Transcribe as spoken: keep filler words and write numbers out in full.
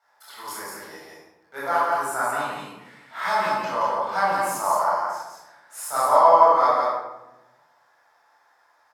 روزه به وقت زمین، همینجا، همین ساعت، سوار بر